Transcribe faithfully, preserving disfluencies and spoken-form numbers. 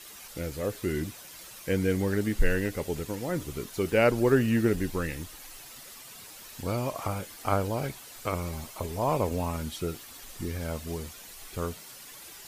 as our food. And then we're going to be pairing a couple different wines with it. So, Dad, what are you going to be bringing? Well, I I like uh, a lot of wines that you have with turkey.